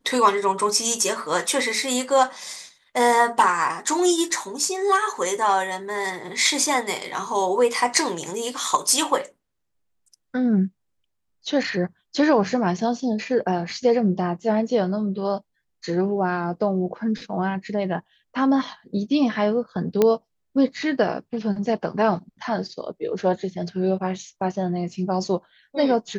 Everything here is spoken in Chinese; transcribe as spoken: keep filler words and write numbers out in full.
推广这种中西医结合，确实是一个，呃，把中医重新拉回到人们视线内，然后为它证明的一个好机会。嗯。确实，其实我是蛮相信世呃世界这么大，自然界有那么多植物啊、动物、昆虫啊之类的，它们还一定还有很多未知的部分在等待我们探索。比如说之前推优发发现的那个青蒿素，那个嗯。植